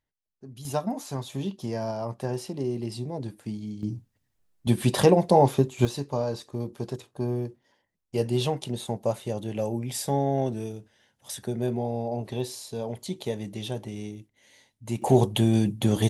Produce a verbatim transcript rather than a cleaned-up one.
Bizarrement, c'est un sujet qui a intéressé les, les humains depuis, depuis très longtemps, en fait. Je sais pas, est-ce que peut-être que il y a des gens qui ne sont pas fiers de là où ils sont, de... parce que même en, en Grèce antique, il y avait déjà des, des cours de, de